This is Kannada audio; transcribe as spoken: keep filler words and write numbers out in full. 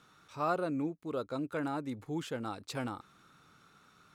ಹಾರ ನೂಪುರ ಕಂಕಣಾದಿ ಭೂಷಣ ಝಣ